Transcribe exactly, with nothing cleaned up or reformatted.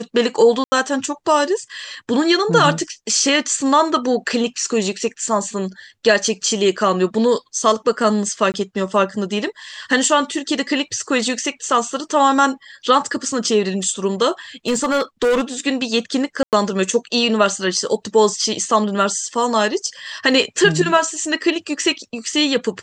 rütbelik olduğu zaten çok bariz. Bunun yanında Hı hı. artık şey açısından da bu klinik psikoloji yüksek lisansının gerçekçiliği kalmıyor. Bunu Sağlık Bakanlığımız fark etmiyor, farkında değilim. Hani şu an Türkiye'de klinik psikoloji yüksek lisansları tamamen rant kapısına çevrilmiş durumda. İnsana doğru düzgün bir yetkinlik kazandırmıyor. Çok iyi üniversiteler, işte ODTÜ, Boğaziçi, İstanbul Üniversitesi falan hariç. Hani Tırt Hı hı. Üniversitesi'nde klinik yüksek yükseği yapıp